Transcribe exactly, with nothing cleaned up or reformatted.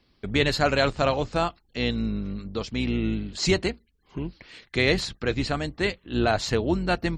Vienes al Real Zaragoza en dos mil siete, ¿Mm? que es precisamente la segunda temporada